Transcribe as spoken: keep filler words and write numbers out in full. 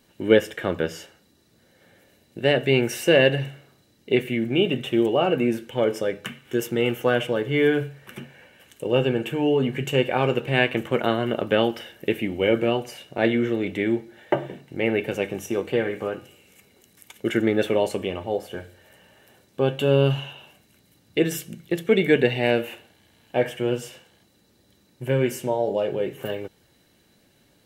wrist compass. That being said, if you needed to, a lot of these parts, like this main flashlight here, the Leatherman tool, you could take out of the pack and put on a belt if you wear belts. I usually do, mainly because I conceal carry, but which would mean this would also be in a holster. But uh, it is it's pretty good to have extras. Very small, lightweight thing.